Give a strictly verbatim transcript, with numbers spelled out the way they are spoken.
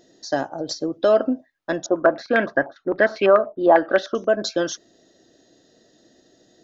transformar-se al seu torn en subvencions d'explotació i altres subvencions.